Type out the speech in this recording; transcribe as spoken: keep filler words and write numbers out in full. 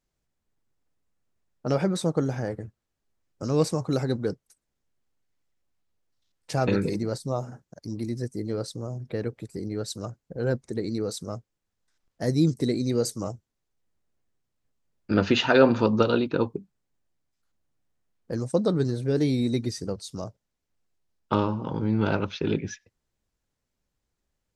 انا بحب اسمع كل حاجه. انا بسمع كل حاجه بجد. شعبي يعني تلاقيني بسمع، انجليزي تلاقيني بسمع، كايروكي تلاقيني بسمع، راب تلاقيني بسمع، قديم تلاقيني بسمع. مفيش حاجة مفضلة ليك أو كده؟ المفضل بالنسبه لي ليجاسي، لو تسمع. اه، مين ما يعرفش ليجاسي؟